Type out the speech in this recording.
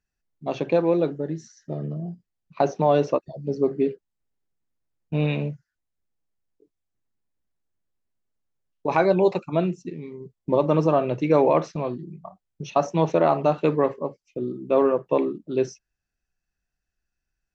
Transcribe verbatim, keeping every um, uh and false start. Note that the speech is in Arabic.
عشان كده بقول لك باريس، أنا حاسس إن هو هيصعد يعني بنسبة كبيرة. مم. وحاجة نقطة كمان، س- بغض النظر عن النتيجة، هو أرسنال مش حاسس إن هو فرقة عندها خبرة في في الدوري الأبطال لسه.